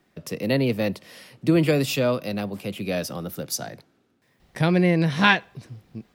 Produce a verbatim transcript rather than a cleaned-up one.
But in any event, do enjoy the show, and I will catch you guys on the flip side. Coming in hot,